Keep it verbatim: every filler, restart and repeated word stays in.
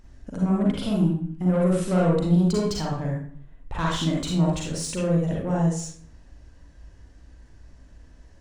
But the moment came and overflowed, and he did tell her, passionate, tumultuous story that it was.